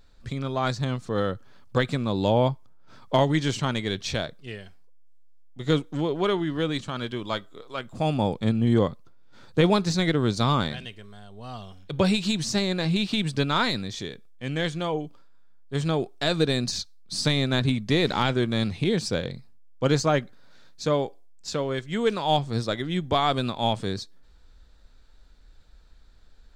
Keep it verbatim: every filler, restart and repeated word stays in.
penalize him for breaking the law, or are we just trying to get a check? Yeah. Because w- what are we really trying to do? Like like Cuomo in New York. They want this nigga to resign. That nigga mad wow. But he keeps saying that he keeps denying this shit. And there's no there's no evidence saying that he did other than hearsay. But it's like, so so if you in the office, like if you Bob in the office,